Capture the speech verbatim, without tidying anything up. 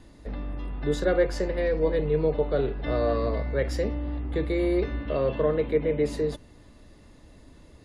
दूसरा वैक्सीन है वो है न्यूमोकोकल वैक्सीन, क्योंकि क्रोनिक किडनी डिसीज